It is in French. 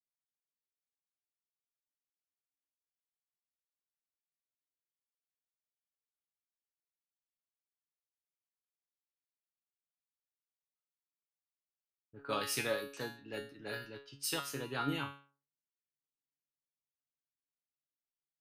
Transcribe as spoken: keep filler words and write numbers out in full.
D'accord et c'est la ta la la la petite sœur, c'est la dernière?